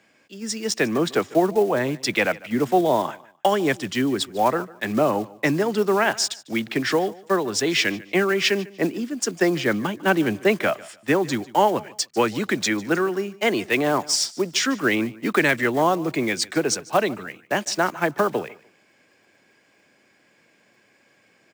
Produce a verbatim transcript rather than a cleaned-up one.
Easiest and most affordable way to get a beautiful lawn. All you have to do is water and mow, and they'll do the rest. Weed control, fertilization, aeration, and even some things you might not even think of. They'll do all of it, while you can do literally anything else. With TruGreen, you can have your lawn looking as good as a putting green. That's not hyperbole.